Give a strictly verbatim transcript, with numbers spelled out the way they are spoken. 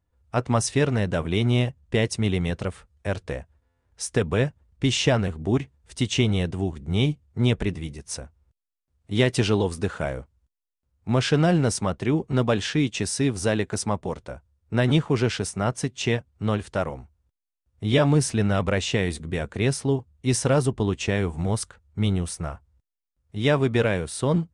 Атмосферное давление пять миллиметров эр тэ. С тэ бэ песчаных бурь в течение двух дней не предвидится. Я тяжело вздыхаю. Машинально смотрю на большие часы в зале космопорта. На них уже шестнадцать часов ноль два. Я мысленно обращаюсь к биокреслу и сразу получаю в мозг меню сна. Я выбираю сон